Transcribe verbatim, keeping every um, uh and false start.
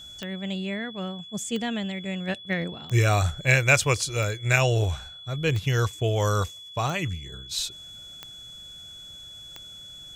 or even a year, we'll we'll see them, and they're doing re- very well. Yeah, and that's what's uh, now. I've been here for five years.